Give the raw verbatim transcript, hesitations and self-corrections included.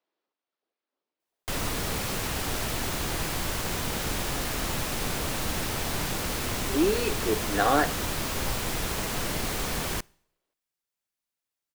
He did not